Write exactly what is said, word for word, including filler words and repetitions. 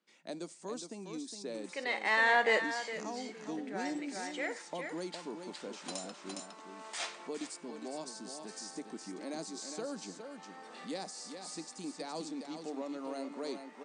And the first thing you said, I'm gonna add it is how the wins are great for a professional athlete, but it's the losses that stick with you. And as a surgeon, yes, sixteen thousand people running around great.